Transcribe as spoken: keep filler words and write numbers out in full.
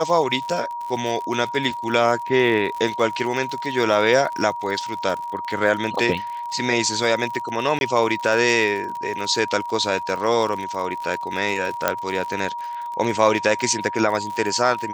favorita como una película que en cualquier momento que yo la vea la puedo disfrutar, porque Ok, realmente si me dices obviamente como no, mi favorita de, de no sé, tal cosa de terror o mi favorita de comedia de tal podría tener, o mi favorita de que sienta que es la más interesante,